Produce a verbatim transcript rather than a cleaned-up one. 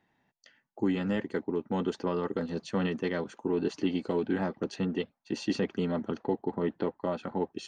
Kui energiakulud moodustavad organisatsiooni tegevuskuludest ligikaudu ühe protsendi, siis sisekliima pealt kokkuhoid toob kaasa hoopis